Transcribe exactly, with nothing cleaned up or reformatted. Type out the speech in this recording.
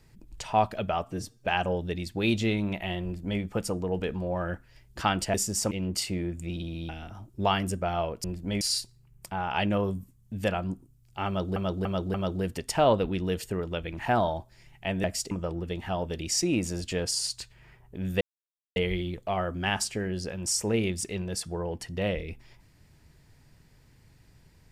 talk about this battle that he's waging and maybe puts a little bit more context into the uh, lines about, and maybe uh, I know that I'm I'm a I'm a, I'm a, I'm a live to tell that we live through a living hell, and the next the living hell that he sees is just they, they are masters and slaves in this world today.